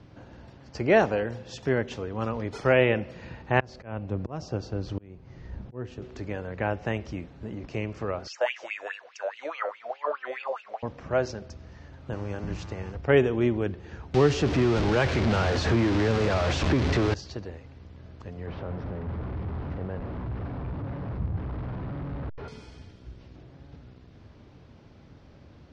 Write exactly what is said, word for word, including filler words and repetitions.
together spiritually. Why don't we pray and ask God to bless us as we worship together. God, thank you that you came for us. Thank you. More present than we understand. I pray that we would worship you and recognize who you really are. Speak to us today. In your Son's name, amen.